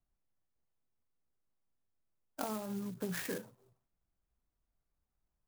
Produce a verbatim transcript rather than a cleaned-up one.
嗯，不是。